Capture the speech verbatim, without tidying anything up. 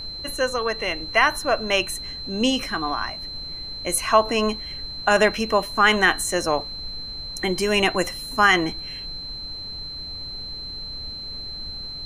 The sizzle within. That's what makes me come alive, is helping other people find that sizzle and doing it with fun